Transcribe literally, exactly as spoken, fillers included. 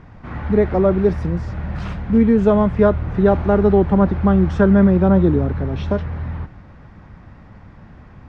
direkt alabilirsiniz. Büyüdüğü zaman fiyat fiyatlarda da otomatikman yükselme meydana geliyor arkadaşlar.